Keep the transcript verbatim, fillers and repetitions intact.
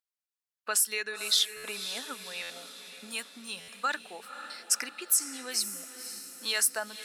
Последуй лишь примеру моему. Нет-нет, Барков, скрипицы не возьму. Я стану